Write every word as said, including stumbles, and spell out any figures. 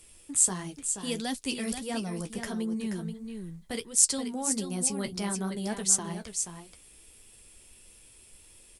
Inside, he had left the earth yellow with the coming noon, but it was still morning as he went down on the other side.